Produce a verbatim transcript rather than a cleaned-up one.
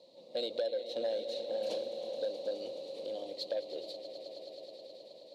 any better tonight uh, than, than you know expected.